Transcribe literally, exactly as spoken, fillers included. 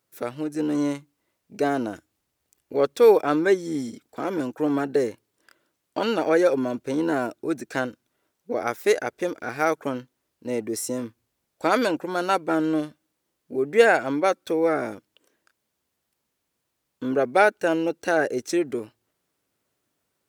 Fahodi no nye Ghana. Wɔtoo amba yi Kwame Nkrumah dɛ ɔno na ɔyɛ ɔmanpanyin a odi kan wɔ afe apem ahaakron na aduosia mu. Kwame Nkrumah n'aban no, woduaa amba tow a mbrabaatan no taa ekyir do.